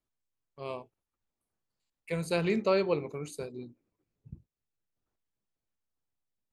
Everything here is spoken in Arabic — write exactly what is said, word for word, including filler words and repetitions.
اه. كانوا سهلين طيب ولا ما كانوش سهلين؟